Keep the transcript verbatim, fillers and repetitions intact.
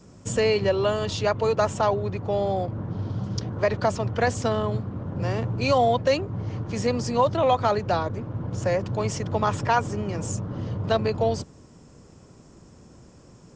sobrancelha, lanche, apoio da saúde com verificação de pressão, né? E ontem fizemos em outra localidade, certo? Conhecido como As Casinhas, também com os